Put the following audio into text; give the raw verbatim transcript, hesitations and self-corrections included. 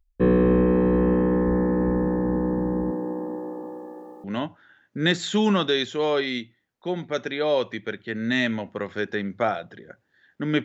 Nessuno dei suoi compatrioti, perché Nemo profeta in patria. Non mi